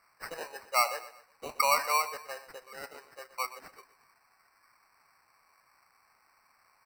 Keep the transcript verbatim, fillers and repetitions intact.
in his garden, he called over the fence and made himself understood.